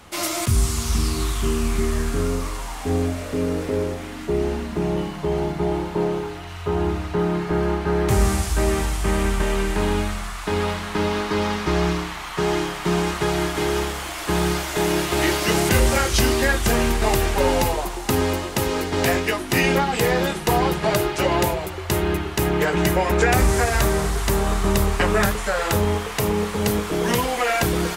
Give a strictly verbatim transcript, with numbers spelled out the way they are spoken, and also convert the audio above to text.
Keep on dancing and dancing, grooving.